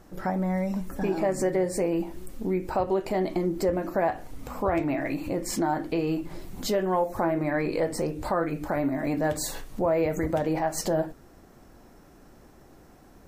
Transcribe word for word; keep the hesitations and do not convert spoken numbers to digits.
primary. Because um, it is a Republican and Democrat primary. It's not a general primary. It's a party primary. That's why everybody has to